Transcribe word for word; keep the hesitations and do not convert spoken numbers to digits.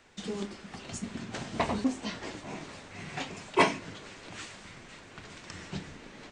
Вот.